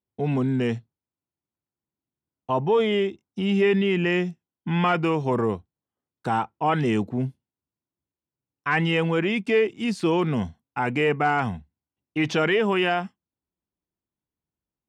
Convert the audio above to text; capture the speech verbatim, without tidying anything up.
ụmụnne, ọ bụghị ihe niile mmadụ hụrụ ka ọ na-ekwu. Anyị enwere ike iso unu aga ebe ahụ? Ị chọrọ ịhụ ya?